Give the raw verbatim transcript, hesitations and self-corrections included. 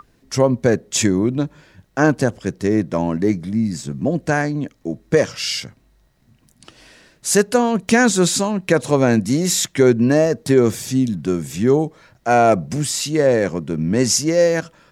Trumpet Tune, interprété dans l'église Montagne au Perche. C'est en quinze cent quatre-vingt-dix que naît Théophile de Viau à Boussières de Mézières,